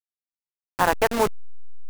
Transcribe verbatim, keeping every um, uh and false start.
Per aquest motiu,